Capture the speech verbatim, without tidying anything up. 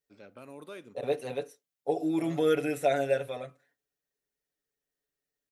Ben oradaydım. Evet, evet. O Uğur'un bağırdığı sahneler falan.